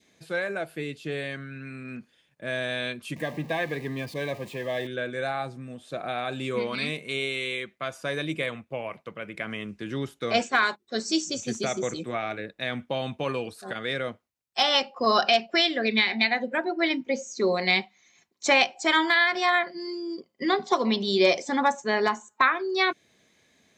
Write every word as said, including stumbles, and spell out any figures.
sorella fece mh, eh, ci capitai perché mia sorella faceva il, l'Erasmus a Lione mm-hmm. e passai da lì, che è un porto praticamente, giusto? Esatto, sì sì sì città sì, portuale, sì. È un po', un po' losca, vero? Ecco, è quello che mi ha, mi ha dato proprio quell'impressione. Cioè, c'era un'area, mh, non so come dire, sono passata dalla Spagna